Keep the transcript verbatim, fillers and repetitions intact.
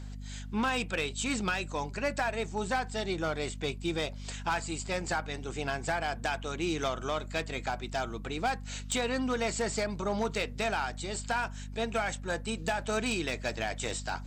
Mai precis, mai concret, a refuzat țărilor respective asistența pentru finanțarea datoriilor lor către capitalul privat, cerându-le să se împrumute de la acesta pentru a-și plăti datoriile către acesta.